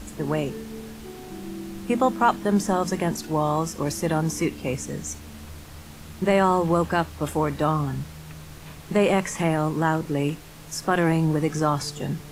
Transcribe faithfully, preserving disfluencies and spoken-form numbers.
It's the weight. People prop themselves against walls or sit on suitcases. They all woke up before dawn. They exhale loudly, sputtering with exhaustion.